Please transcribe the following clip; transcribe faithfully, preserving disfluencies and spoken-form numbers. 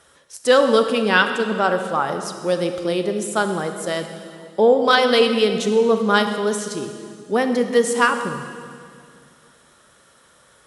Still looking after the butterflies, where they played in the sunlight, said, "O my lady and jewel of my felicity, when did this happen?"